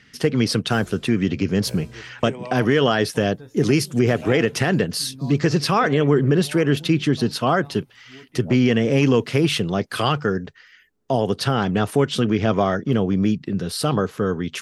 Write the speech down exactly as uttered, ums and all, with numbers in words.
It's taken me some time for the two of you to convince me, but I realized that at least we have great attendance, because it's hard. You know, we're administrators, teachers. It's hard to to be in a, a location like Concord all the time. Now, fortunately, we have our, you know, we meet in the summer for a retreat.